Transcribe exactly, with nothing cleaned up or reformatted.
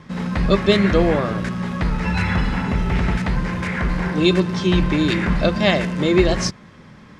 Open door. Labeled key B. Okay, maybe that's